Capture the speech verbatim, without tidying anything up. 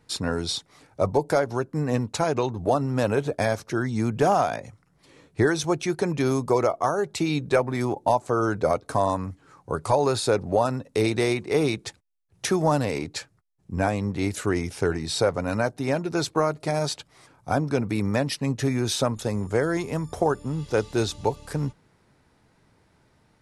listeners, a book I've written entitled One Minute After You Die. Here's what you can do. Go to r t w offer dot com or call us at one eight eight eight, two one eight, nine three three seven. And at the end of this broadcast, I'm going to be mentioning to you something very important that this book can